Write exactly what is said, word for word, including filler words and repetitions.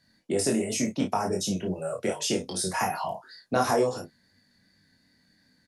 也是连续第八个季度呢表现不是太好。那还有很